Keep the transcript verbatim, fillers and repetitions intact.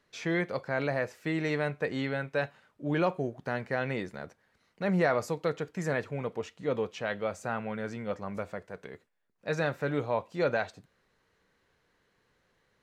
Sőt, akár lehet fél évente, évente új lakók után kell nézned. Nem hiába szoktak csak tizenegy hónapos kiadottsággal számolni az ingatlan befektetők. Ezen felül, ha a kiadást